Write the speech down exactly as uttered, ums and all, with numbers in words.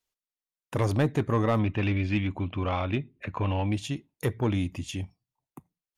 Trasmette programmi televisivi culturali, economici e politici.